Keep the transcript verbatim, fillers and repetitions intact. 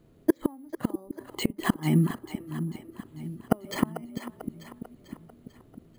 This poem is called To Time. Oh, time,